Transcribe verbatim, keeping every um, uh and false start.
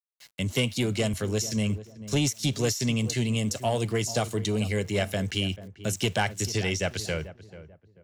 And thank you again for listening. Please keep listening and tuning in to all the great stuff we're doing here at the F M P. Let's get back to today's episode.